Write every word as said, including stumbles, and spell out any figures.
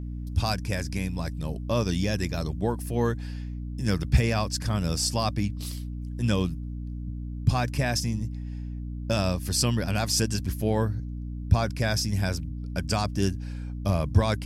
podcast game like no other. Yeah, they got to work for it. You know, the payout's kind of sloppy. You know, podcasting, uh, for some reason, and I've said this before, podcasting has adopted uh, broadcast.